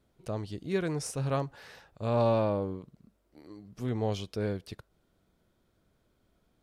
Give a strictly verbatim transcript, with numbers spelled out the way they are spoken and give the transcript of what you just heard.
Там є Ірин Інстаграм. Ви можете